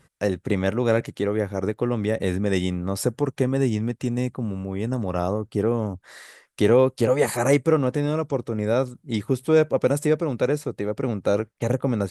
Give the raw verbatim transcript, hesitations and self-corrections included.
El primer lugar al que quiero viajar de Colombia es Medellín. No sé por qué Medellín me tiene como muy enamorado. Quiero, quiero, quiero viajar ahí, pero no he tenido la oportunidad. Y justo apenas te iba a preguntar eso, te iba a preguntar qué recomendaciones